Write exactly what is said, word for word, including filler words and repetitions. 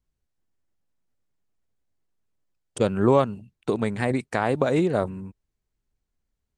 Chuẩn luôn, tụi mình hay bị cái bẫy là